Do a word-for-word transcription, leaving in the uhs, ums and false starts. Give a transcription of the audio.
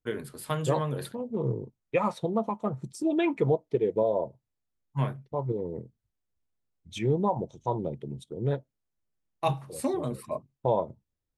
くれるんですか？ い さんじゅう や、万ぐらいですか？多分、いや、そんなかかんない。普通の免許持ってれば、はい。多分、じゅうまんもかかんないと思うんですけどね。いくあ、らするのかそうなんですか？な。はい。